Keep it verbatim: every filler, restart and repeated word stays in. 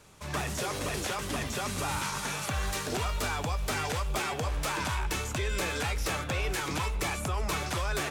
Jumpa, jumpa, jumpa. Wapa, wapa, wapa, wapa. Skin like champagne, mocha, somos cola